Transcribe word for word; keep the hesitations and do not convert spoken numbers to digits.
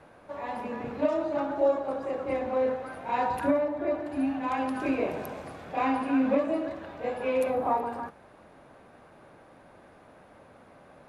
And will be closed on fourth of September at twelve fifty-nine p m Kindly visit the A F I.